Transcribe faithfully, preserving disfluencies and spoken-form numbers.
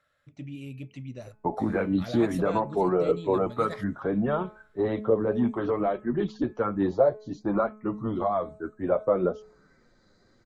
Beaucoup d'amitié, évidemment, pour le, pour le peuple ukrainien. Et comme l'a dit le président de la République, c'est un des actes, si c'est l'acte le plus grave depuis la fin de la